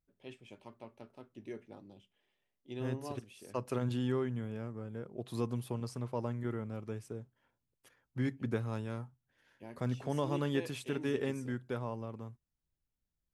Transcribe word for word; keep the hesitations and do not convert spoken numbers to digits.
Peş peşe tak tak tak tak gidiyor planlar. Evet, İnanılmaz bir şey. satrancı iyi oynuyor ya, böyle otuz adım sonrasını falan görüyor neredeyse. Büyük bir deha ya. Ya Hani Konoha'nın kesinlikle en yetiştirdiği en zekisi. büyük dehalardan.